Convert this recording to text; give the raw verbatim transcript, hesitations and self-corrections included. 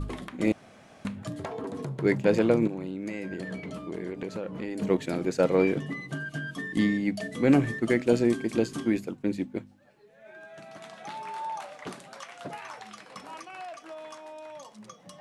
Eh, tuve clase a las nueve y media, tuve desa- eh, introducción al desarrollo. Y bueno, ¿tú qué clase, qué clase tuviste al principio?